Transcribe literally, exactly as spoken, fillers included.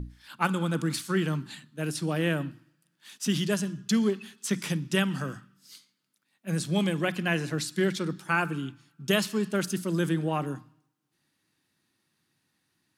I'm the one that brings freedom. That is who I am. See, he doesn't do it to condemn her. And this woman recognizes her spiritual depravity, desperately thirsty for living water.